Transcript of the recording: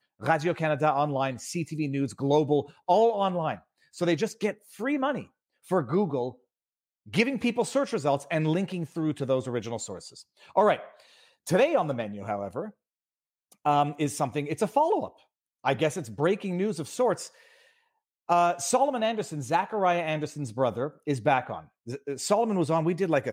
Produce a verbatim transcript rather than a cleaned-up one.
Radio-Canada Online, C T V News, Global, all online. So they just get free money for Google giving people search results and linking through to those original sources. All right. Today on the menu, however, um, is something, it's a follow-up. I guess it's breaking news of sorts. Uh, Solomon Anderson, Zachariah Anderson's brother, is back on. Z- Solomon was on. We did like a